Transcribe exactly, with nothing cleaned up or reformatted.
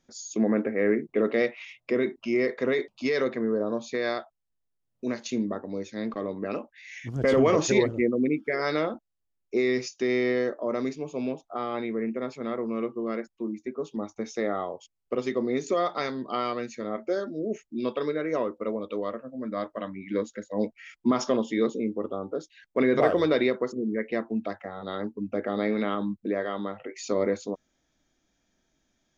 sumamente heavy. Creo que, que, que, que quiero que mi verano sea una chimba, como dicen en Colombia, ¿no? Una Pero chimba, bueno, sí, bueno. Aquí en Dominicana, este, ahora mismo somos a nivel internacional uno de los lugares turísticos más deseados. Pero si comienzo a, a, a mencionarte, uf, no terminaría hoy, pero bueno, te voy a recomendar para mí los que son más conocidos e importantes. Bueno, yo te vale. recomendaría pues venir aquí a Punta Cana. En Punta Cana hay una amplia gama de resorts,